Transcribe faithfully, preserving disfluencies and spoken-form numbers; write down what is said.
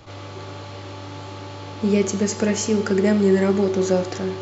я тебя спросил когда мне на работу завтра